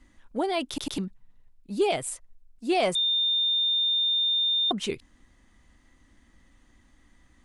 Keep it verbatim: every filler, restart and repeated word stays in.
When I kick him, yes, yes, object.